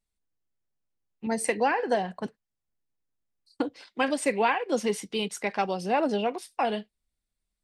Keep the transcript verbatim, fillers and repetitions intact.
Mas você guarda? Quan Mas você guarda os recipientes que acabam as velas? Eu jogo fora.